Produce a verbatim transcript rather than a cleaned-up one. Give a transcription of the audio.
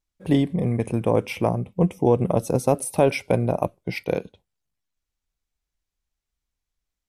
blieben in Mitteldeutschland und wurden als Ersatzteilspender abgestellt.